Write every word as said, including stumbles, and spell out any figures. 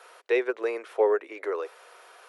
David leaned forward eagerly.